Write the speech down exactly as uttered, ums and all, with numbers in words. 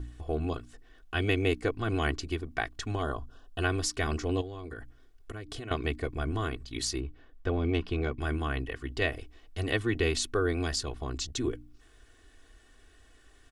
a whole month. I may make up my mind to give it back tomorrow, and I'm a scoundrel no longer. But I cannot make up my mind, you see, though I'm making up my mind every day, and every day spurring myself on to do it.